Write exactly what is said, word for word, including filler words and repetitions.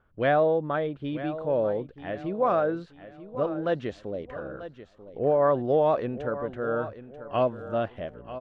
Well might he be called, as he was, the legislator, or law interpreter of the heavens.